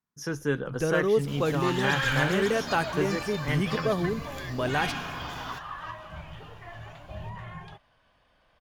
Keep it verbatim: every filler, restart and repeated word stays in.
consisted of a दररोज section each on पडलेल्या घाणेरड्या mathematics, ताटल्यांचे physics, and ढीग chemistry. पाहून मला